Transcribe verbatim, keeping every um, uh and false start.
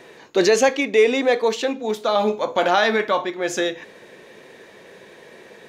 तो जैसा कि डेली मैं क्वेश्चन पूछता हूं पढ़ाए हुए टॉपिक में से,